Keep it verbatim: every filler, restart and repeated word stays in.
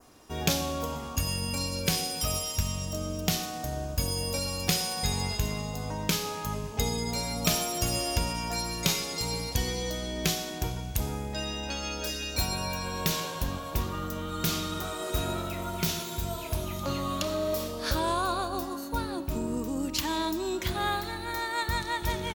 好花不常开，